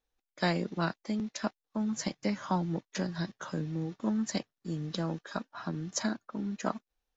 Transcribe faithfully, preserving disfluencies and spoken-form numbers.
計劃丁級工程的項目進行渠務工程、研究及勘測工作